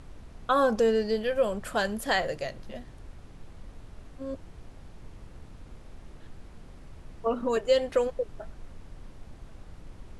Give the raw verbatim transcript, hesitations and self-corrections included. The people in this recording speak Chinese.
哦，对对对，这种川菜的感觉。嗯，我我今天中午